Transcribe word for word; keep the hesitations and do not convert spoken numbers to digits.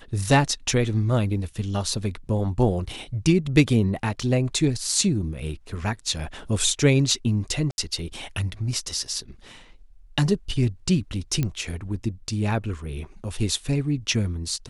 That trait of mind in the philosophic bonbon did begin at length to assume a character of strange intensity and mysticism, and appeared deeply tinctured with the diablerie of his fairy German style.